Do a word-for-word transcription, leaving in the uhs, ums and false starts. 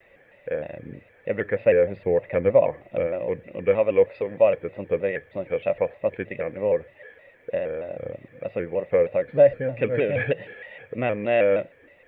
Jag brukar säga hur svårt kan det vara. Och, och det har väl också varit ett sånt där begrepp som kanske har fastnat lite grann i vår, alltså i vår företagskultur. Men